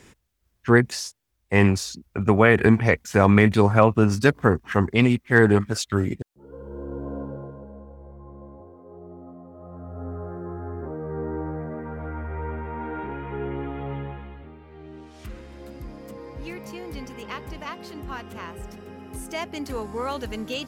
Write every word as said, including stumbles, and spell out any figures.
stress and the way it impacts our mental health is different from any period of history. You're tuned into the Active Action Podcast. Step into a world of engaging